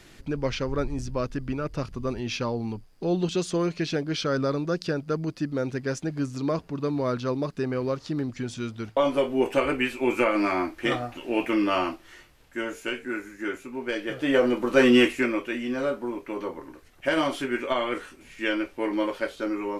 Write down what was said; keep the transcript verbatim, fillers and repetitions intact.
Başa vuran inzibati bina taxtadan inşa olunub. Olduqca soyuq keçən qış aylarında kənddə bu tip məntəqəsini qızdırmaq, burada müalicə almaq demək olar ki, mümkünsüzdür. Ancaq bu otağı biz ocaqla, pet odunla görsək, gözü görsün. Bu vəziyyətdə yəni burada inyeksiyon otağı, iğnələr burada otağı vurulur. Hər hansı bir ağır yəni formalı xəstəmiz olan